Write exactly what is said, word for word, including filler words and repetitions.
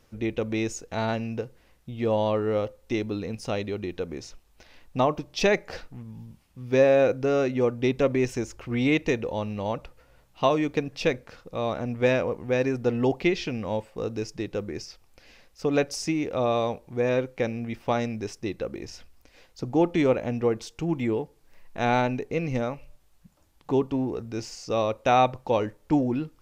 database and your uh, table inside your database. Now to check whether your database is created or not, how you can check uh, and where where is the location of uh, this database. So let's see uh, where can we find this database. So go to your Android Studio, and in here go to this uh, tab called Tool,